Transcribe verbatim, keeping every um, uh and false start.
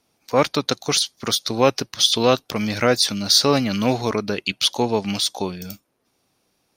Варто також спростувати постулат про міграцію населення Новгорода і Пскова в Московію